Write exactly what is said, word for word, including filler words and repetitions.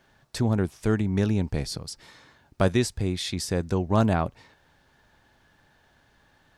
two hundred thirty million pesos. By this pace, she said, they'll run out.